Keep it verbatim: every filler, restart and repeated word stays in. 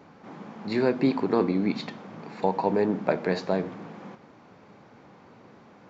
J Y P could not be reached for comment by press time